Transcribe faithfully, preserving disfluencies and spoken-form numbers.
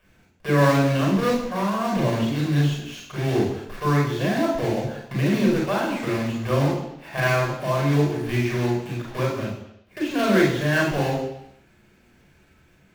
There are a number of problems in this school. For example, many of the classrooms don't have audio-visual equipment. Here's another example